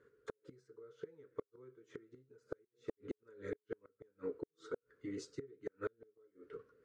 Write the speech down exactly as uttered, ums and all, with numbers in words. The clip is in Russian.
Такие соглашения позволят учредить настоящий региональный режим обменного курса и ввести региональную валюту.